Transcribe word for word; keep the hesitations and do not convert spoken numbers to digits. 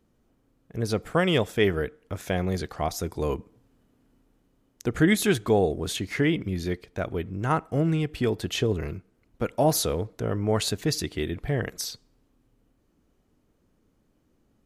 and is a perennial favorite of families across the globe. The producer's goal was to create music that would not only appeal to children, but also their more sophisticated parents.